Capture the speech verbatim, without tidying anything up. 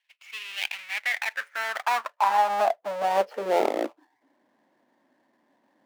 to another episode of On Natural.